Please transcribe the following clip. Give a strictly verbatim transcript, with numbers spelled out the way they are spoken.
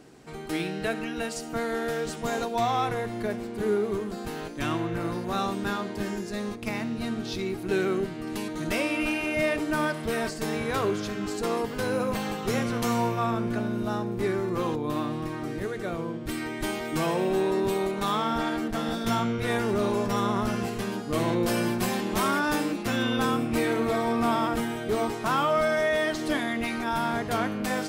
Green Douglas firs where the water cut through, down her wild mountains and canyons she flew. Canadian Northwest to the ocean so blue. There's a roll on Columbia, roll on. Here we go. Roll on Columbia, roll on. Roll on Columbia, roll on. Your power is turning our darkness